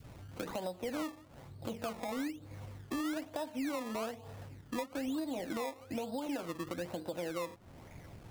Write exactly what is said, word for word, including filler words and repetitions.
Cuando quieres que estás ahí y no estás viendo lo que viene, lo, lo bueno que te tenés a tu alrededor.